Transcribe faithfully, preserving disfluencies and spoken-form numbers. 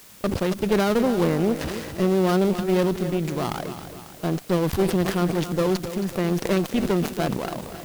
a place to get out of the wind, and we want them to be able to be dry. And so if we can accomplish those two things and keep them fed well,